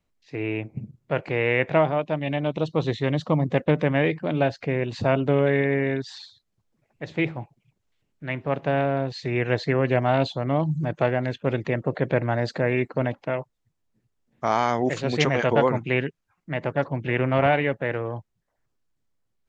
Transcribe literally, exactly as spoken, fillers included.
Sí, porque he trabajado también en otras posiciones como intérprete médico en las que el saldo es, es fijo. No importa si recibo llamadas o no, me pagan es por el tiempo que permanezca ahí conectado. Ah, uf, Eso sí, mucho me toca mejor. cumplir, me toca cumplir un horario, pero